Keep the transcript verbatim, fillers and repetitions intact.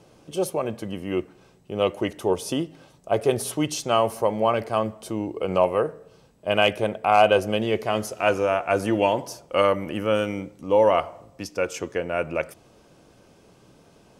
I just wanted to give you, you know, a quick tour. See, I can switch now from one account to another, and I can add as many accounts as, uh, as you want. Um, even Laura Pistachio can add like